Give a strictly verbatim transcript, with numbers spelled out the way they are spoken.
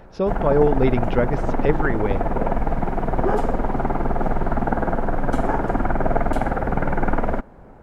Sold by all leading druggists everywhere.